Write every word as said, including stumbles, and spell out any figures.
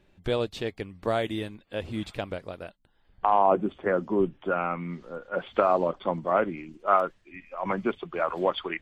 Belichick and Brady and a huge comeback like that? Oh, just how good um, a star like Tom Brady. Uh, I mean, just to be able to watch what he